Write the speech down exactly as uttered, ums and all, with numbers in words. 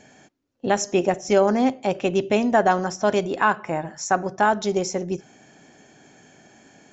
La spiegazione è che dipenda da una storia di hacker, sabotaggi dei servizi